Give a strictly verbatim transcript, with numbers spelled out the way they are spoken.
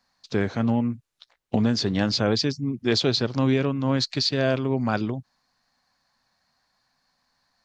te dejan un, una enseñanza. A veces mm, eso de ser noviero no es que sea algo malo,